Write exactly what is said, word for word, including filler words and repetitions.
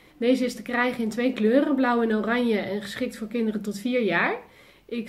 Deze is te krijgen in twee kleuren, blauw en oranje en geschikt voor kinderen tot vier jaar. Ik